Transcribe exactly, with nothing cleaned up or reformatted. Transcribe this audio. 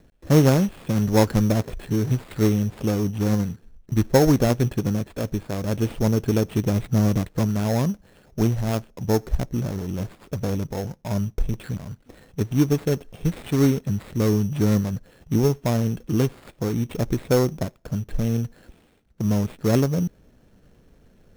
Hey guys, and welcome back to History in Slow German. Before we dive into the next episode, I just wanted to let you guys know that from now on, we have vocabulary lists available on Patreon. If you visit History in Slow German, you will find lists for each episode that contain the most relevant